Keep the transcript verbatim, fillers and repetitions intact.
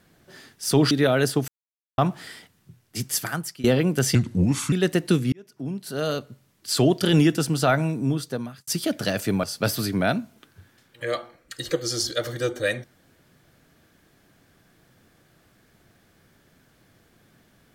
Social-Ideale so haben. Die zwanzigjährigen, das sind viele tätowiert und äh, so trainiert, dass man sagen muss, der macht sicher drei, vier Mal. Weißt du, was ich meine? Ja, ich glaube, das ist einfach wieder der Trend.